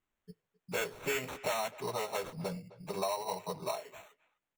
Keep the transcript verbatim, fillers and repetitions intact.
that sings God to her husband, the love of her life.